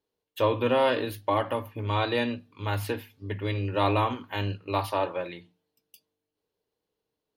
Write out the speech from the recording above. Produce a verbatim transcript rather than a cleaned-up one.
Chaudhara is part of Himalayan massif between Ralam and Lasar valley.